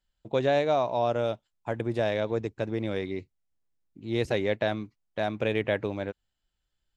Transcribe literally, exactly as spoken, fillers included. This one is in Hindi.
हो जाएगा और हट भी जाएगा, कोई दिक्कत भी नहीं होएगी। ये सही है, टेम टेम्परेरी टैटू मेरे।